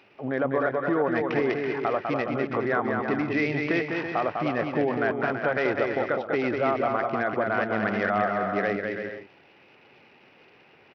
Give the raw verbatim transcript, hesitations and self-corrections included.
Un'elaborazione che alla fine noi troviamo intelligente, alla fine con tanta resa, poca spesa, la macchina guadagna in maniera, direi,